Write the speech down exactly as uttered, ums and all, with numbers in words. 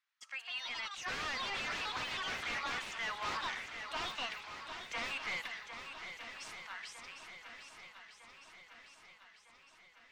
For you in a true and weary week where there is no water. David. David. David. Who's thirsty?